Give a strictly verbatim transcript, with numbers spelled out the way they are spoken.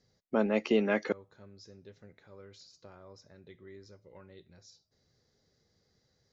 Maneki Neko comes in different colors, styles, and degrees of ornateness.